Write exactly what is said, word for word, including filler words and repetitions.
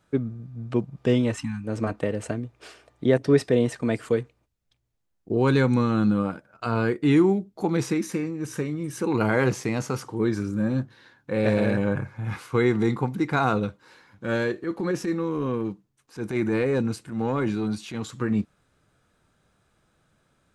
Fui bo- bem, assim, nas matérias, sabe? E a tua experiência, como é que foi? Olha, mano, ah, eu comecei sem, sem celular, sem essas coisas, né? Aham. É, foi bem complicado. É, eu comecei no, pra você ter ideia, nos primórdios, onde tinha o Super